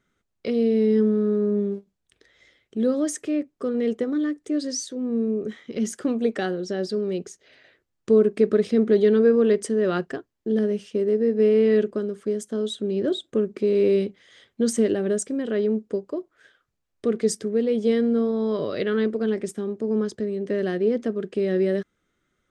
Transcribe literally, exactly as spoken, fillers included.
Em, luego es que con el tema lácteos es un, es complicado, o sea, es un mix. Porque, por ejemplo, yo no bebo leche de vaca, la dejé de beber cuando fui a Estados Unidos porque, no sé, la verdad es que me rayé un poco porque estuve leyendo, era una época en la que estaba un poco más pendiente de la dieta porque había